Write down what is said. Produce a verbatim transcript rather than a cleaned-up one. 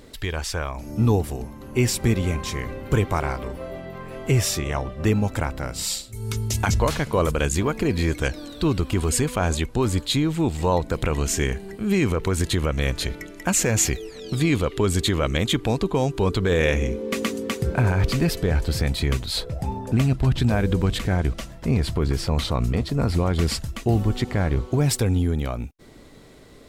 Inspiração. Novo. Experiente. Preparado. Esse é o Democratas. A Coca-Cola Brasil acredita. Tudo que você faz de positivo volta para você. Viva positivamente. Acesse viva positivamente ponto com ponto b r. A arte desperta os sentidos. Linha Portinari do Boticário. Em exposição somente nas lojas O Boticário. Western Union.